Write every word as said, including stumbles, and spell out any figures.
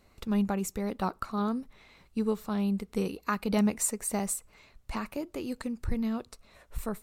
to mind body spirit dot com, you will find the academic success packet that you can print out for